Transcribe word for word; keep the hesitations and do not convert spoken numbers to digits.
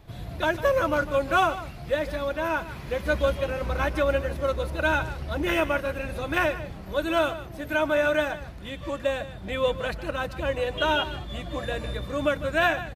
ಕಳ್ತನ ಮಾಡಿಕೊಂಡು ದೇಶವನ್ನ ನಡೆಸೋಕ್ಕೋಸ್ಕರ ನಮ್ಮ ರಾಜ್ಯವನ್ನ ನಡೆಸ್ಕೊಳ್ಳೋಕ್ಕೋಸ್ಕರ ಅನ್ಯಾಯ ಮಾಡ್ತಾ ಇದ್ರಿ ಸ್ವಾಮಿ. ಮೊದಲು ಸಿದ್ದರಾಮಯ್ಯ ಅವರೇ ಈ ಕೂಡಲೇ ನೀವು ಭ್ರಷ್ಟ ರಾಜಕಾರಣಿ ಅಂತ ಈ ಕೂಡಲೇ ನಿಮಗೆ ಪ್ರೂವ್ ಮಾಡ್ತದೆ.